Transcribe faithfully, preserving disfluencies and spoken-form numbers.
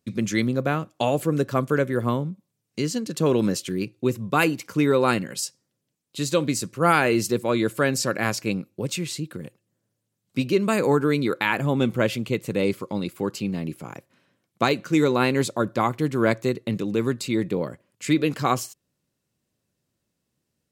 you've been dreaming about, all from the comfort of your home, isn't a total mystery with Byte clear aligners. Just don't be surprised if all your friends start asking, what's your secret? Begin by ordering your at-home impression kit today for only fourteen ninety-five. Byte clear aligners are doctor-directed and delivered to your door. Treatment costs